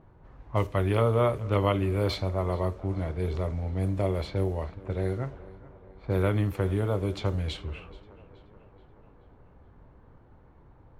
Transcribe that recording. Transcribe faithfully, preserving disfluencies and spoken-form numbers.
El període de validesa de la vacuna des del moment de la seva entrega serà inferior a dotze mesos.